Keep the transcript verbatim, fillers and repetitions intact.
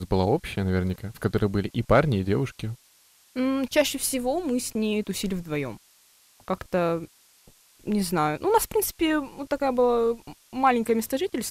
была общая наверняка, в которой были и парни, и девушки. М, чаще всего мы с ней тусили вдвоем. Как-то, не знаю. Ну, у нас, в принципе, вот такая была маленькое место жительства.